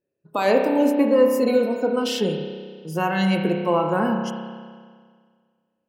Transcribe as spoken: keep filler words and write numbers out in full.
Поэтому избегают серьезных отношений, заранее предполагая, что